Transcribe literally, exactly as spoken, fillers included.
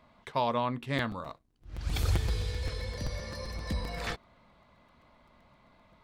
Caught on camera.